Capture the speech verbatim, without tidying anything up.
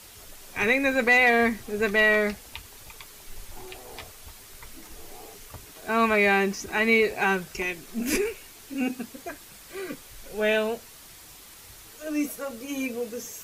I think there's a bear. There's a bear. Oh my god. I need... Okay. Well... At least I'll be able to...